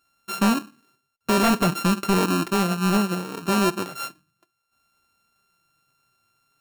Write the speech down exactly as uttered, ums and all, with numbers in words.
Ça, c'est l'empathie que l'on peut avoir dans nos relations.